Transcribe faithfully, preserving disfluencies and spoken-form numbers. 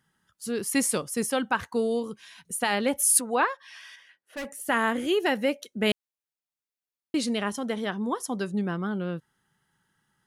C'est ça, c'est ça le parcours. Ça allait de soi. Fait que ça arrive avec... ben les générations derrière moi sont devenues mamans, là.